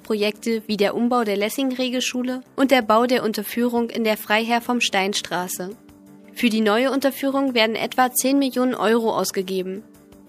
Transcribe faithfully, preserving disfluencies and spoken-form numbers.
Projekte wie der Umbau der Lessing-Regelschule und der Bau der Unterführung in der Freiherr-vom-Stein-Straße. Für die neue Unterführung werden etwa zehn Millionen Euro ausgegeben.